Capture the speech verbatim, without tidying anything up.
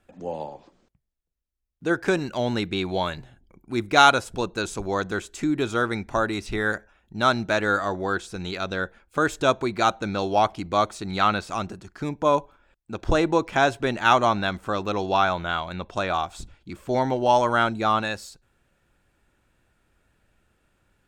wall. There couldn't only be one. We've got to split this award. There's two deserving parties here. None better or worse than the other. First up, we got the Milwaukee Bucks and Giannis Antetokounmpo. The playbook has been out on them for a little while now in the playoffs. You form a wall around Giannis.